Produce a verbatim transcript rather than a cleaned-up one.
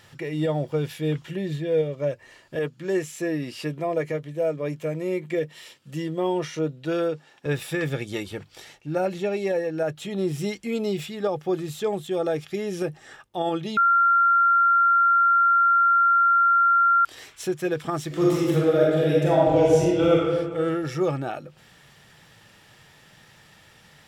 ayant refait plusieurs blessés dans la capitale britannique dimanche deux février. L'Algérie et la Tunisie unifient leur position sur la crise en Libye. C'était les principaux titres de l'actualité en Brésil, le euh, journal.